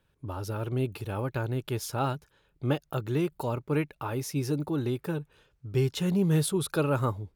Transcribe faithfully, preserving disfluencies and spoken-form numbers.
बाजार में गिरावट आने के साथ मैं अगले कॉर्पोरेट आय सीज़न को लेकर बेचैनी महसूस कर रहा हूँ।